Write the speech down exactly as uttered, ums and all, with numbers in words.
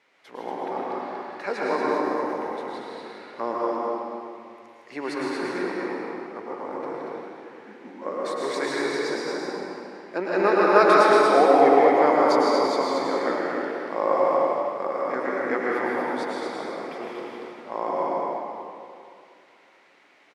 for a long time. Tesla wasn't um, he was completely about what I did. Uh, Scorsese, and, and not, not just because all the people I found, but some of the other, uh, every, every film.